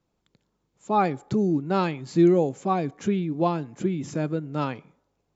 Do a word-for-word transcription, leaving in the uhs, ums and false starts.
five two nine zero five three one three seven nine